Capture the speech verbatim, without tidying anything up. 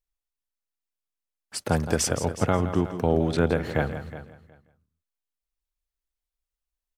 Staňte se opravdu pouze dechem.